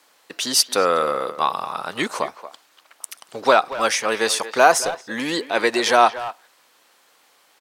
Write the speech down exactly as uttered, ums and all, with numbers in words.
des pistes euh, ben, à nu, quoi. Donc voilà, moi je suis arrivé sur place, lui avait déjà